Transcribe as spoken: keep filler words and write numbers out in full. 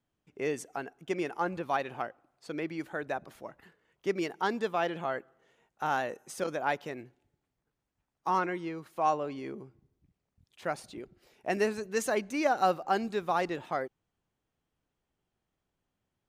is an, give me an undivided heart. So maybe you've heard that before. Give me an undivided heart uh, so that I can honor you, follow you, trust you. And there's this idea of undivided heart.